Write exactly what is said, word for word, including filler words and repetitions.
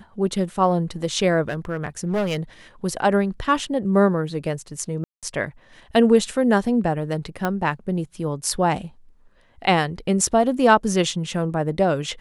which had fallen to the share of Emperor Maximilian, was uttering passionate murmurs against its new master, and wished for nothing better than to come back beneath the old sway. And, in spite of the opposition shown by the Doge,